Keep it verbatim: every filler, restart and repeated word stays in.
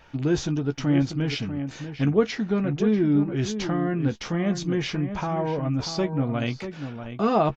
listen to the transmission. And what you're going to do is turn the transmission power on the signal link up